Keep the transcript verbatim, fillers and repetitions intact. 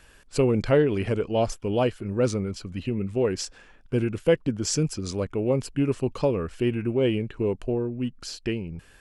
So entirely had it lost the life and resonance of the human voice that it affected the senses like a once beautiful color faded away into a poor, weak stain.